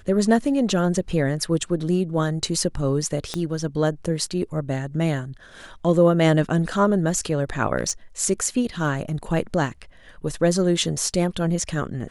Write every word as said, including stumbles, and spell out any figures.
There was nothing in John's appearance which would lead one to suppose that he was a bloodthirsty or bad man, although a man of uncommon muscular powers, six feet high and quite black, with resolution stamped on his countenance.